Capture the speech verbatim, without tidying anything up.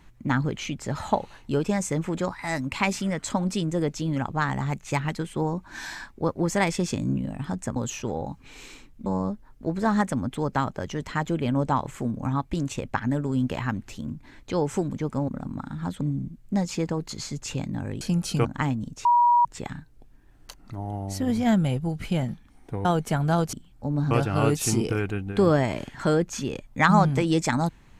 拿回去之后，有一天神父就很开心的冲进这个金鱼老爸来他家，他就说我我是来谢谢你女儿。他怎么说？我我不知道他怎么做到的，就是他就联络到我父母，然后并且把那录音给他们听，就我父母就跟我们了嘛，他说、嗯、那些都只是钱而已，亲情爱你家。哦，是不是现在每一部片要讲到我们很和解？对对对，对和解，然后也讲到